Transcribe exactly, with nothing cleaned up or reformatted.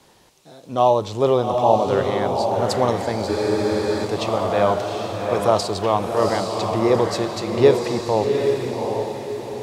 knowledge literally in the palm of their hands. And that's one of the things that, that you unveiled with us as well in the program, to be able to, to give people